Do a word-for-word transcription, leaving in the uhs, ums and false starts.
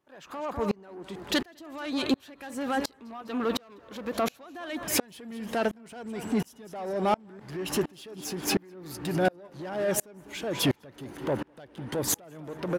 Szkoła powinna uczyć, czytać o wojnie i przekazywać młodym ludziom, żeby to szło dalej. W sensie militarnym żadnych nic nie dało nam. dwieście tysięcy cywilów zginęło. Ja jestem przeciw takich, po, takim powstaniom, bo to